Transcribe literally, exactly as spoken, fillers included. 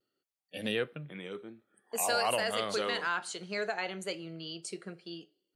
In the open? In the open. So oh, it says equipment so, option. Here are the items that you need to compete